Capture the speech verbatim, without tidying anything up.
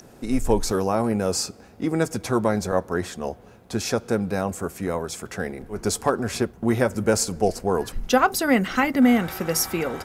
The e-folks are allowing us, even if the turbines are operational, to shut them down for a few hours for training. With this partnership, we have the best of both worlds. Jobs are in high demand for this field,